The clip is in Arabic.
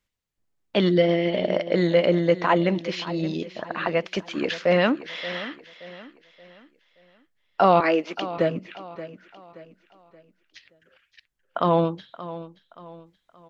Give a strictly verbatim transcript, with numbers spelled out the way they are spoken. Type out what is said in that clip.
اللي, اللي, اللي اتعلمت فيه حاجات كتير، فاهم؟ اه عادي جدا. اه